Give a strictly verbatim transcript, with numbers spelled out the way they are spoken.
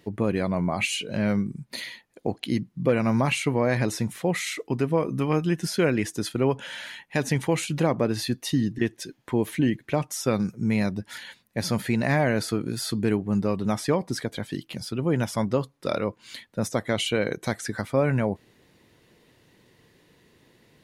på början av mars. Och i början av mars så var jag i Helsingfors och det var, det var lite surrealistiskt för då Helsingfors drabbades ju tidigt på flygplatsen med, eftersom Finnair är så, så beroende av den asiatiska trafiken, så det var ju nästan dött där och den stackars taxichauffören jag